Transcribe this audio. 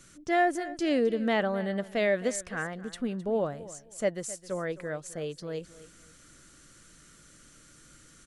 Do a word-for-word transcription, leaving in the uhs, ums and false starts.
"Doesn't do to meddle in an affair of this kind between boys," said the Story Girl sagely.